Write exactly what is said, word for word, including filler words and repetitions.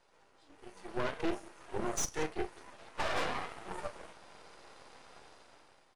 If you want it, you must take it.